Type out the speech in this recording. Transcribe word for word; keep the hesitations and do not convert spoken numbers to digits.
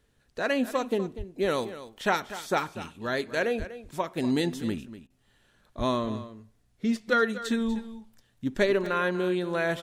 That ain't fucking, you know, chopped sake, right? That ain't fucking mincemeat. Um, he's thirty-two. You paid him nine million dollars